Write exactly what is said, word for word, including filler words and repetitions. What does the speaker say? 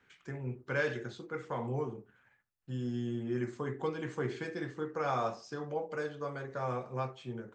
tem um prédio que é super famoso, e ele foi, quando ele foi feito, ele foi para ser o maior prédio da América Latina.